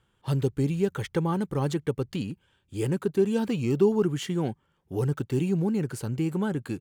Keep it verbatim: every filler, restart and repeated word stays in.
அந்த பெரிய கஷ்டமான பிராஜக்ட பத்தி எனக்கு தெரியாத ஏதோ ஒரு விஷயம் உனக்கு தெரியுமோன்னு எனக்கு சந்தேகமா இருக்கு.